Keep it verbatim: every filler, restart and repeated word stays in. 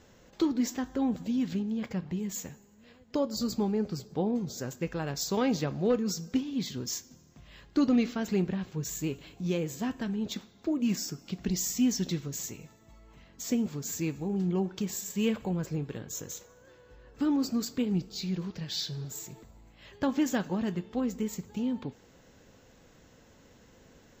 Tudo está tão vivo em minha cabeça. Todos os momentos bons, as declarações de amor e os beijos. Tudo me faz lembrar você e é exatamente por isso que preciso de você. Sem você vou enlouquecer com as lembranças. Vamos nos permitir outra chance. Talvez agora, depois desse tempo,